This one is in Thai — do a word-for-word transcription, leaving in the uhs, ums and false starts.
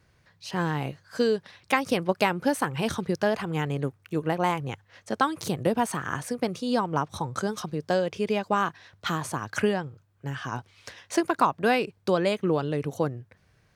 ใช่คือการเขียนโปรแกรมเพื่อสั่งให้คอมพิวเตอร์ทำงานในยุคแรกๆเนี่ยจะต้องเขียนด้วยภาษาซึ่งเป็นที่ยอมรับของเครื่องคอมพิวเตอร์ที่เรียกว่าภาษาเครื่องนะคะซึ่งประกอบด้วยตัวเลขล้วนเลยทุกคน